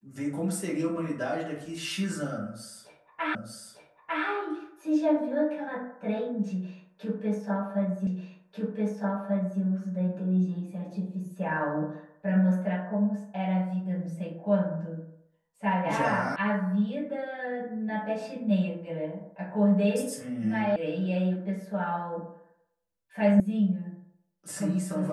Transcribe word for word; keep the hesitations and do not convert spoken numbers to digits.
ver como seria a humanidade daqui X anos. Ai, você já viu aquela trend que o pessoal fazia, que o pessoal fazia uso da inteligência artificial para mostrar como era a vida não sei quando? Sabe? Já. Ah, a vida na peste negra. Acordei Sim. na e aí o pessoal faz zinho. Sim, são